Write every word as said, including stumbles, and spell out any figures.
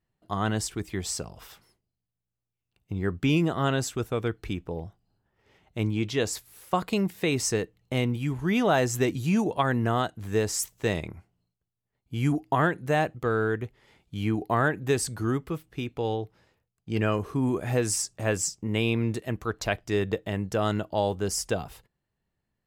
honest with yourself, and you're being honest with other people, and you just fucking face it, and you realize that you are not this thing. You aren't that bird. You aren't this group of people, you know, who has has named and protected and done all this stuff.